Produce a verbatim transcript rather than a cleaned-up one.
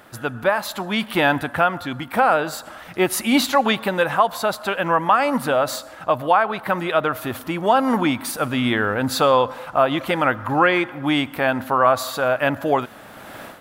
the best weekend to come to because it's Easter weekend that helps us to and reminds us of why we come the other fifty-one weeks of the year. And so uh, you came on a great weekend for us uh, and for